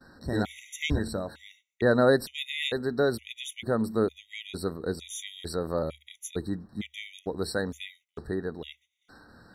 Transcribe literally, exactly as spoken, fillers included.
you know, yourself. Yeah, no, it's it, it does it becomes the as of as of uh like you, you do the same thing repeatedly.